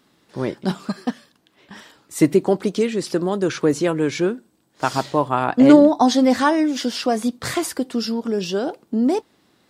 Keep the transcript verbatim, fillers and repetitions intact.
Oui. C'était compliqué justement de choisir le jeu par rapport à elle? Non, en général, je choisis presque toujours le jeu, mais